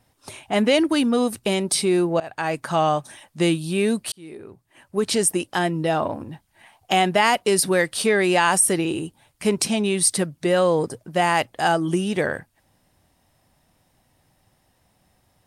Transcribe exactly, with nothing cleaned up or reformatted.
And then we move into what I call the U Q, which is the unknown. And that is where curiosity continues to build that uh, leader.